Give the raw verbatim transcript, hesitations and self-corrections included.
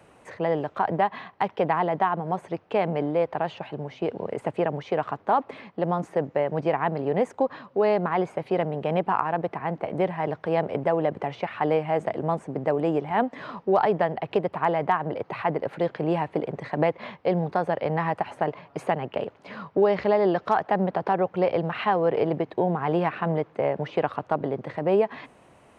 خلال اللقاء ده أكد على دعم مصر الكامل لترشح المشير السفيرة مشيرة خطاب لمنصب مدير عام اليونسكو، ومعالي السفيرة من جانبها أعربت عن تقديرها لقيام الدولة بترشيحها لهذا المنصب الدولي الهام، وأيضا أكدت على دعم الاتحاد الإفريقي ليها في الانتخابات المنتظر إنها تحصل السنة الجاية. وخلال اللقاء تم تطرق للمحاور اللي بتقوم عليها حملة مشيرة خطاب الانتخابية،